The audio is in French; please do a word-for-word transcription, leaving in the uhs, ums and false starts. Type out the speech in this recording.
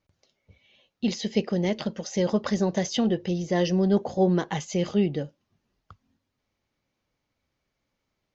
Il se fait connaître pour ses représentations de paysages monochromes assez rudes.